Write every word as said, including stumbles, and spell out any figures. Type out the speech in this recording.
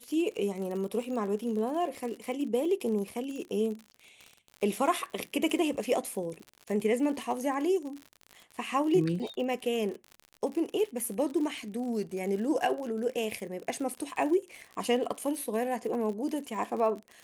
بُصّي، يعني لمّا تروحي مع الwedding planner خل خلّي بالِك إنه يخلّي إيه، الفرح كده، كده هيبقى فيه أطفال، فأنتِ لازمًا تحافظي عليهم، فحاولي ماشي. تنقي مكان open air بس برضه محدود، يعني له أول وله آخر، ما يبقاش مفتوح أوي عشان الأطفال الصغيرة اللي هتبقى موجودة، أنتِ عارفة بقى